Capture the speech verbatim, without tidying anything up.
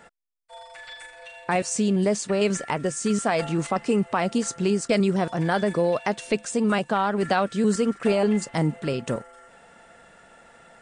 I've seen less waves at the seaside, you fucking pikeys. Please can you have another go at fixing my car without using crayons and Play-Doh?